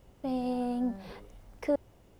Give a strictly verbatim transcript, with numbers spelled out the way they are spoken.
เพลงคือ